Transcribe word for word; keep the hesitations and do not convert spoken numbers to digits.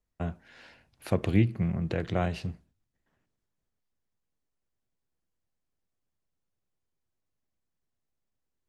Fabriken und dergleichen.